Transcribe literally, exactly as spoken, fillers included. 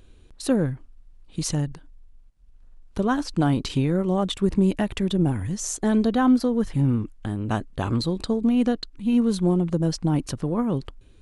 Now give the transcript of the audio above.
"Sir," he said, "the last knight here lodged with me Ector de Maris, and a damsel with him, and that damsel told me that he was one of the best knights of the world.